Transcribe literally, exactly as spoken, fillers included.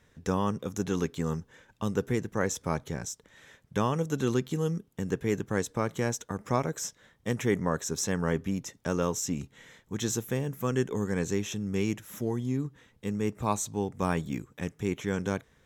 Dawn of the Deliculum on the Pay the Price podcast. Dawn of the Deliculum and the Pay the Price podcast are products and trademarks of Samurai Beat, L L C, which is a fan-funded organization made for you and made possible by you at patreon dot com